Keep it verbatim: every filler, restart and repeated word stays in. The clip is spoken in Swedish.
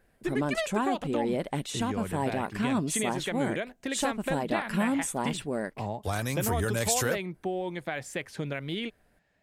Per-month trial period at shopify.com slash work. Shopify.com slash work. Planning for your next trip? På ungefär sexhundra mil.